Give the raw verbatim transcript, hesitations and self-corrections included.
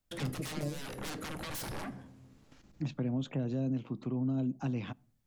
del concurso, ¿no? Esperemos que haya en el futuro una alejada